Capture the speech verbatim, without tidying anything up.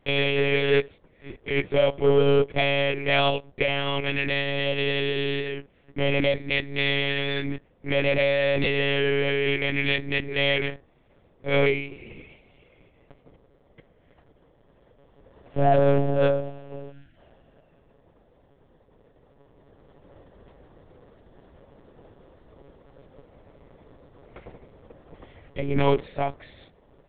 It's a blue head held down and it is. And you know it sucks.